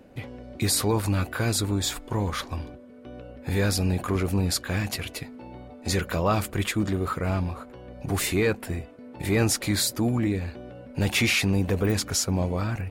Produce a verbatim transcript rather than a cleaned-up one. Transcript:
и словно оказываюсь в прошлом. Вязаные кружевные скатерти, зеркала в причудливых рамах, буфеты, венские стулья, начищенные до блеска самовары,